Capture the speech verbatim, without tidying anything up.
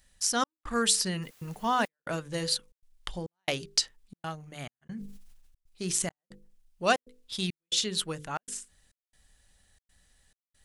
Some person inquired of this polite young man. He said, what he wishes with us?